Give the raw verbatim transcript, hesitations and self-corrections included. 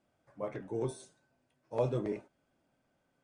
But it goes all the way.